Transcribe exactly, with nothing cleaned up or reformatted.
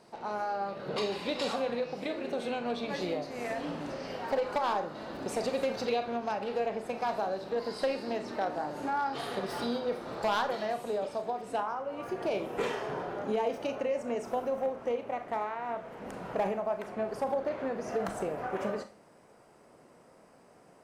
Ah, o Vitor Júnior veio cobrir o Vitor Júnior hoje em dia. Falei, claro, eu só tive tempo de ligar pro meu marido, eu era recém-casada, eu devia ter seis meses de casada. Nossa. Ele, filho, claro, né? Eu falei, eu só vou avisá-lo e fiquei. E aí fiquei três meses. Quando eu voltei pra cá, pra renovar visto, eu só voltei pro meu visto venceu. Eu tinha visto